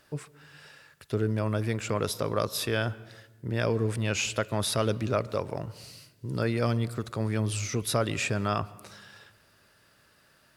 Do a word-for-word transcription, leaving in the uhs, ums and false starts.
który miał największą restaurację, miał również taką salę bilardową. No i oni, krótko mówiąc, rzucali się na